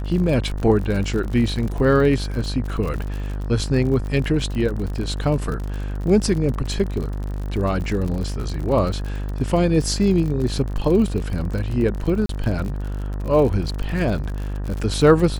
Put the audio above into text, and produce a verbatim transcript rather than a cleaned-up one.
He met poor Densher vis inquiries as he could, listening with interest yet with discomfort, wincing in particular, dry journalist as he was, to find it seemingly supposed of him that he had put his pen, oh, his pen, at the service